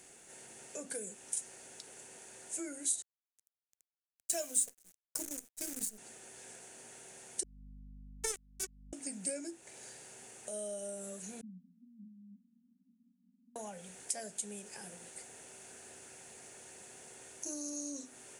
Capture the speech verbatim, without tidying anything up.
Okay. First, tell me something. Come on, tell me something. Something, damn it. Uh, hmm. How are you? Tell it to me in Arabic. Uh,